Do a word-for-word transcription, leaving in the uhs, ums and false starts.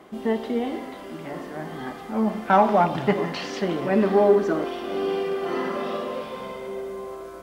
thirty-eight? Yes, I had. Oh, how wonderful to see you. When the war was on.